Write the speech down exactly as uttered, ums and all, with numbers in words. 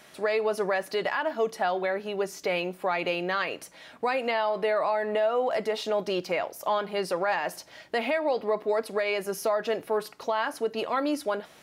Ray was arrested at a hotel where he was staying Friday night. Right now, there are no additional details on his arrest. The Herald reports Ray is a sergeant first class with the Army's one